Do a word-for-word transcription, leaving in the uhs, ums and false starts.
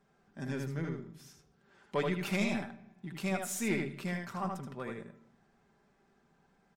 and his moves. But you can't. You can't see it. You can't contemplate it.